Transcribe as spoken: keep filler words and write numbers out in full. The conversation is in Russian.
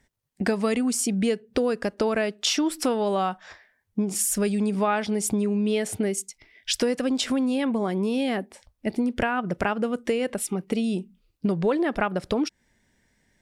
говорю себе той, которая чувствовала свою неважность, неуместность, что этого ничего не было. Нет, это неправда. Правда вот это, смотри. Но больная правда в том, что